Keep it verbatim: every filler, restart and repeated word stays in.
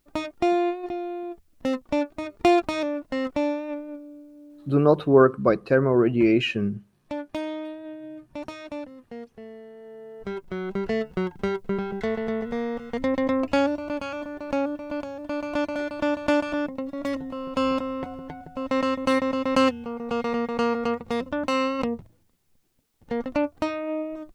Do not work by thermoradiation.